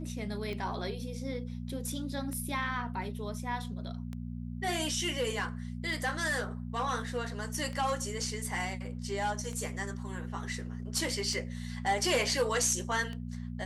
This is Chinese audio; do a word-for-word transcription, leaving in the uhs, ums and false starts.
甜的味道了，尤其是就清蒸虾、白灼虾什么的。对，是这样，就是咱们往往说什么最高级的食材，只要最简单的烹饪方式嘛，确实是，呃，这也是我喜欢